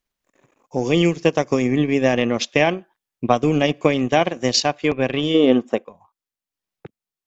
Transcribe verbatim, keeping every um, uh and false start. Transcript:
Hogei urtetako ibilbidearen ostean, badu nahikoa indar desafio berriei heltzeko.